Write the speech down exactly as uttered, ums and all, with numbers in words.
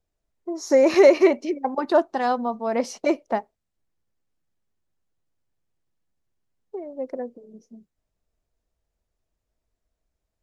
Sí, tiene muchos traumas, pobrecita. Sí, yo creo que sí.